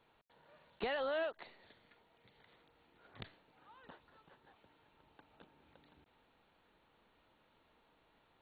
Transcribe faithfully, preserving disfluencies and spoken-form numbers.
Get it, Luke!